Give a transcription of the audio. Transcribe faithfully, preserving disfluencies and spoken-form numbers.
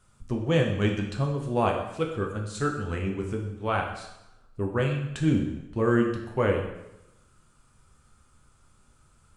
The wind made the tongue of light flicker uncertainly within the glass. The rain, too, blurred the quay.